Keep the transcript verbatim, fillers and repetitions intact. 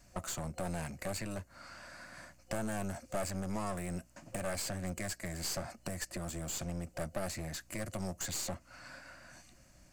Jakso on tänään käsillä. Tänään pääsemme maaliin eräässä hyvin keskeisessä tekstiosiossa, nimittäin pääsiäiskertomuksessa,